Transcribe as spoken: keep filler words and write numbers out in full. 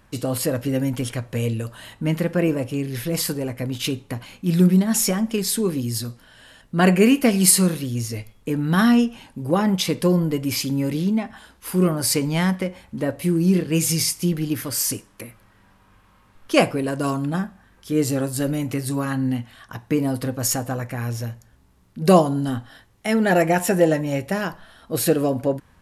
Si tolse rapidamente il cappello, mentre pareva che il riflesso della camicetta illuminasse anche il suo viso. Margherita gli sorrise e mai guance tonde di signorina furono segnate da più irresistibili fossette. «Chi è quella donna?» chiese rozzamente Zuanne, appena oltrepassata la casa. «Donna, è una ragazza della mia età», osservò un po'